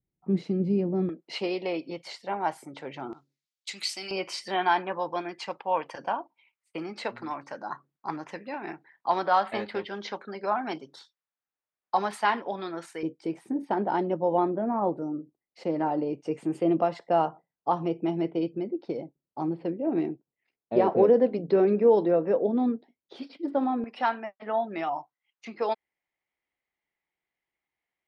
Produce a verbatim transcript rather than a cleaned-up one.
altmışıncı yılın şeyiyle yetiştiremezsin çocuğunu. Çünkü seni yetiştiren anne babanın çapı ortada, senin Hı çapın hı. ortada. Anlatabiliyor muyum? Ama daha senin Evet, evet. çocuğunun çapını görmedik. Ama sen onu nasıl eğiteceksin? Sen de anne babandan aldığın şeylerle eğiteceksin. Seni başka Ahmet Mehmet eğitmedi ki. Anlatabiliyor muyum? Ya, Evet, evet. orada bir döngü oluyor ve onun hiçbir zaman mükemmel olmuyor. Çünkü o